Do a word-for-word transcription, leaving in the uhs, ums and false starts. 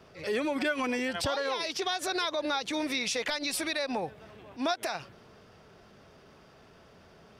iyo mubwiye ngo niyicareyo ikibazo nago mwacyumvishe kandi isubiremo mota